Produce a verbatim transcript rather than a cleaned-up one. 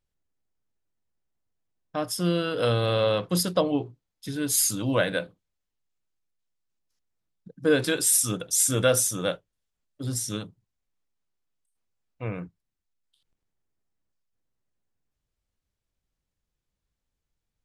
它是呃不是动物，就是食物来的，不是就是死的死的死的，不是食。嗯，